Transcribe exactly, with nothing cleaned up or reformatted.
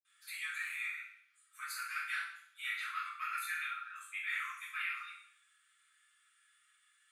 Castillo de Fuensaldaña y el llamado Palacio de los Viveros de Valladolid.